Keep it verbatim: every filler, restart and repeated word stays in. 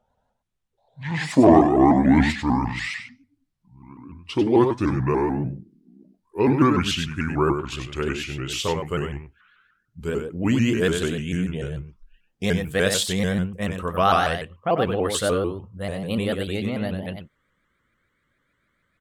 just for our listeners to let them know, O W C P representation is something that we as a union invest in and provide, probably more so than any other union, and, and